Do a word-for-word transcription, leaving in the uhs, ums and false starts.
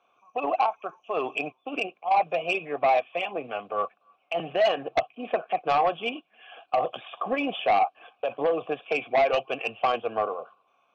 clue after clue, including odd behavior by a family member, and then a piece of technology, a, a screenshot that blows this case wide open and finds a murderer.